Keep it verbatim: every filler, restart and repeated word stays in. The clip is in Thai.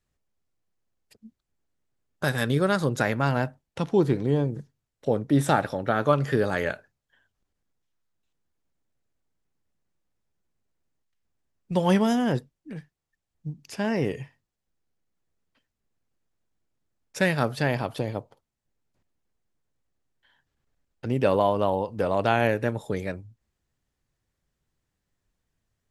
แต่แต่อันนี้ก็น่าสนใจมากนะถ้าพูดถึงเรื่องผลปีศาจของดราก้อนคืออะไรอะน้อยมากใช่ใช่ครับใช่ครับใช่ครับอันนี้เดี๋ยวเราเราเดี๋ยวเราได้ได้มาคุยกัน